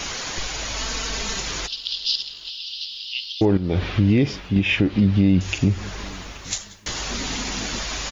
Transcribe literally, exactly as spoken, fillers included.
Больно. Есть еще идейки?